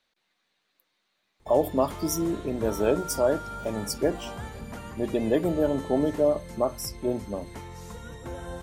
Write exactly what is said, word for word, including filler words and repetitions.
Auch machte sie in derselben Zeit einen Sketch mit dem legendären Komiker Max Lindner.